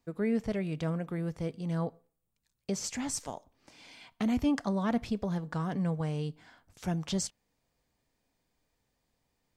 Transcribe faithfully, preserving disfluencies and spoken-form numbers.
You agree with it or you don't agree with it, you know, is stressful. And I think a lot of people have gotten away from just